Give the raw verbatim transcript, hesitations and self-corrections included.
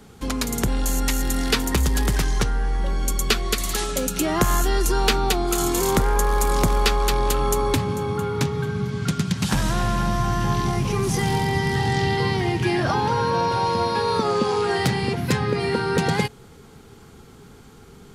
It gathers all